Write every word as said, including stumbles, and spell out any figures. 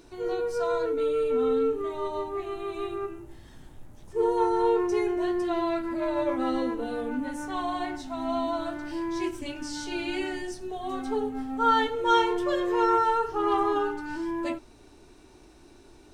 looks on me unknowing. Cloaked in the dark, her aloneness I chart. She thinks she is mortal, I might win her heart.